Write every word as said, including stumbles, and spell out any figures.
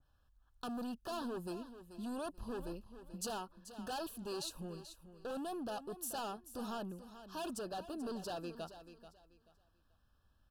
America ਹੋਵੇ, Europe ਹੋਵੇ ਜਾਂ ਗਲਫ ਦੇਸ਼ ਹੋਣ, ਓਨਮ ਦਾ ਉਤਸ਼ਾਹ ਤੁਹਾਨੂੰ ਹਰ ਜਗ੍ਹਾ ਤੇ ਮਿਲ ਜਾਵੇਗਾ।